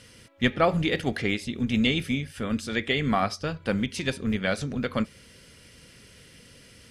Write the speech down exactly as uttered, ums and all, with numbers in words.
Wir brauchen die Advocacy und die Navy für unsere Game Master, damit sie das Universum unter Kontrolle